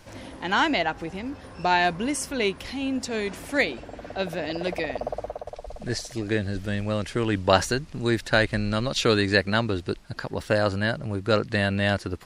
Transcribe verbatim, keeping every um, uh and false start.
And I met up with him by a blissfully cane-toed free of Verne Lagoon. This lagoon has been well and truly busted. We've taken, I'm not sure the exact numbers, but a couple of thousand out, and we've got it down now to the